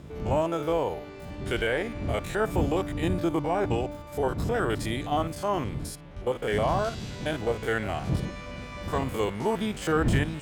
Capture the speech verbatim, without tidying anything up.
long ago. Today, a careful look into the Bible for clarity on tongues, what they are and what they're not. From the Moody Church in